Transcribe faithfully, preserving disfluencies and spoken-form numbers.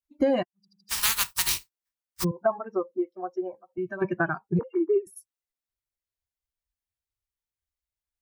て、頑張るぞっていう気持ちになっていただけたら嬉しいです。